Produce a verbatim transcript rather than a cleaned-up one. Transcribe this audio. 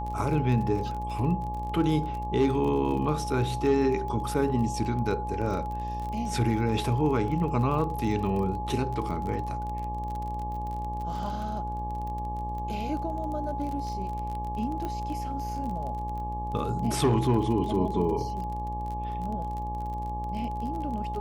ある面で本当に英語をマスターして国際人にするんだったら、えそれぐらいした方がいいのかなっていうのをちらっと考えた。ああ、英語も学べるし、インド式算数もあね、そうそうそうそうそう。もうね、インドの人